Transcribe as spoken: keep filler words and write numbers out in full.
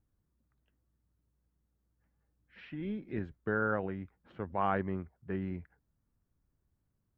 She is barely surviving the